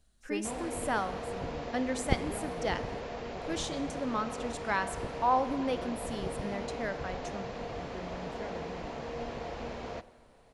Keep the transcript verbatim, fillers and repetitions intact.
Priests themselves, under sentence of death, push into the monster's grasp all whom they can seize in their terrified trembling.